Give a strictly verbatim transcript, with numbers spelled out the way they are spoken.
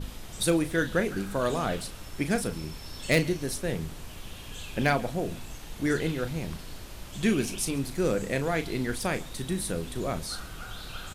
So we feared greatly for our lives because of you, and did this thing. And now behold, we are in your hand. Do as it seems good and right in your sight to do so to us.